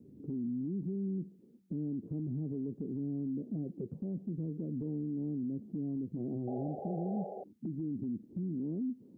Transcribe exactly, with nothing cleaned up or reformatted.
team meetings and come have a look at round at the classes I've got going on. The next round of my I I M program begins in Q one